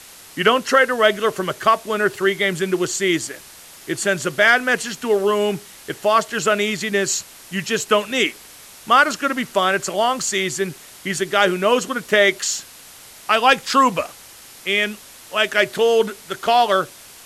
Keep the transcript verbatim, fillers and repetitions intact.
You don't trade a regular from a cup winner three games into a season. It sends a bad message to a room. It fosters uneasiness you just don't need. Mata's going to be fine. It's a long season. He's a guy who knows what it takes. I like Trouba. And like I told the caller,